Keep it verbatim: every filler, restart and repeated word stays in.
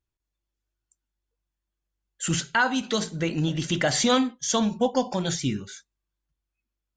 Sus hábitos de nidificación son poco conocidos.